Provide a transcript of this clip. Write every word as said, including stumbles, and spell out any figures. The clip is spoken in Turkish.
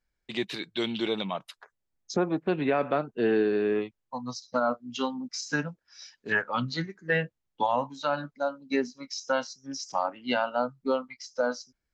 Getir, döndürelim artık. Tabii tabii ya ben e, konusunda yardımcı olmak isterim. E, öncelikle doğal güzellikler mi gezmek istersiniz? Tarihi yerler mi görmek istersiniz?